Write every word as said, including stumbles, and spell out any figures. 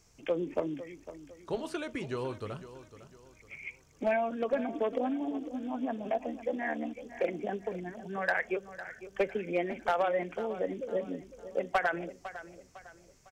¿Cómo se le pilló, doctora? Bueno, lo que nosotros nos, nos llamó la atención era la insistencia en poner un horario que si bien estaba dentro del, del, del parámetro